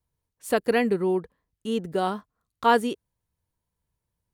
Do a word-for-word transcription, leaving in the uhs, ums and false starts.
Sakrand road Eidgah Qazi